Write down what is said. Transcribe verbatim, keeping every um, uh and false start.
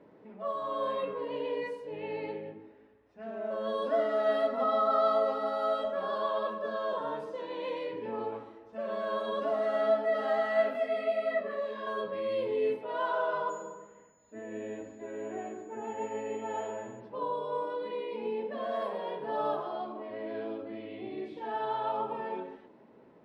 Lord, we sing. Tell them all about the Savior. Tell them that He will be found. Sisters brave and holy men will be showered.